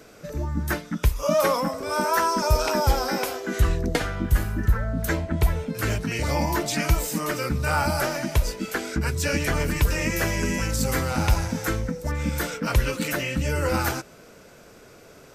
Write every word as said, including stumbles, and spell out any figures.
Oh my, let me hold you through the night and tell you everything's alright. I'm looking in your eyes.